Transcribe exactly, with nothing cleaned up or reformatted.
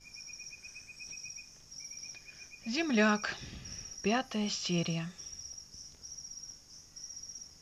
земляк пятая серия.